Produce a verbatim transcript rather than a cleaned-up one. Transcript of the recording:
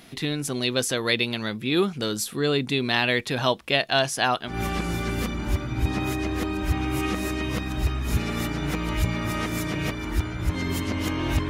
iTunes and leave us a rating and review. Those really do matter to help get us out. And